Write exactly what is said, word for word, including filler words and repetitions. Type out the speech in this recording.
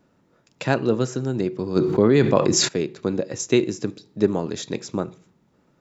cat lovers in the neighbourhood worry about its fate when the estate is demolished next month